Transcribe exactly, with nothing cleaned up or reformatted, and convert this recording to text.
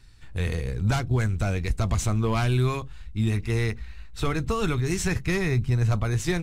eh, da cuenta de que está pasando algo y de que, sobre todo, lo que dice es que quienes aparecían